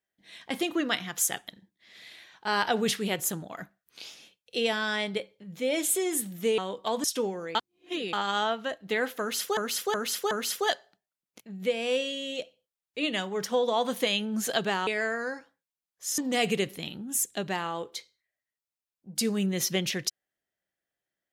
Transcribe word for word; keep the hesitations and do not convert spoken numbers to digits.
I think we might have seven. Uh, I wish we had some more. And this is the all the story of their first flip, first flip, first flip, first flip. They, you know, were told all the things about their negative things about doing this venture.